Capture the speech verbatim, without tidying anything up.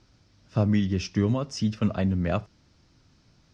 Familie Stürmer zieht von einem Mehrfamilienhaus